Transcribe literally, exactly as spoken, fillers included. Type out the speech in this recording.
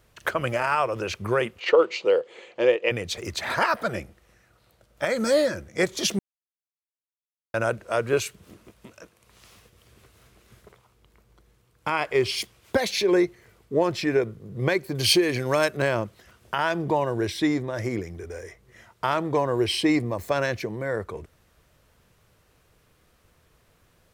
coming out of this great church there. And, it, and it's it's happening. Amen. It's just, and I, I just, I especially want you to make the decision right now. I'm going to receive my healing today. I'm going to receive my financial miracle.